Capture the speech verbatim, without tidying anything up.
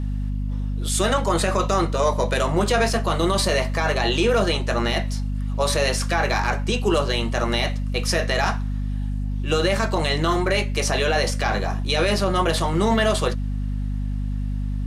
Suena un consejo tonto, ojo, pero muchas veces cuando uno se descarga libros de internet o se descarga artículos de internet, etcétera, lo deja con el nombre que salió la descarga. Y a veces esos nombres son números o el